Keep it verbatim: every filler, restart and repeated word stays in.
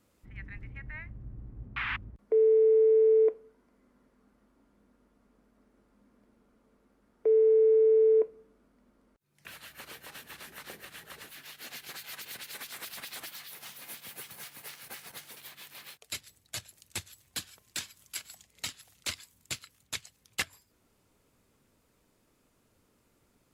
Silla treinta y siete.